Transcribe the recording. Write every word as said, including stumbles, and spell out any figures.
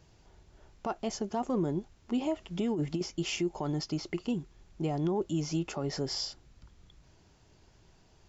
But as a government, we have to deal with this issue honestly speaking. There are no easy choices.